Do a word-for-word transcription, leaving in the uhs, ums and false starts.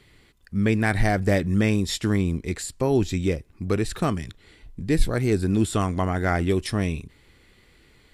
may not have that mainstream exposure yet, but it's coming. This right here is a new song by my guy Yo Train.